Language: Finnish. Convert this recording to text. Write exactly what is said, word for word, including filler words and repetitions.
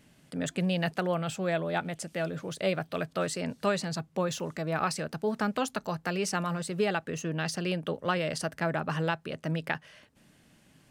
myöskin niin, että luonnonsuojelu ja metsäteollisuus eivät ole toisiin, toisensa poissulkevia asioita. Puhutaan tuosta kohta lisää. Mä haluaisin vielä pysyä näissä lintulajeissa, että käydään vähän läpi, että mikä,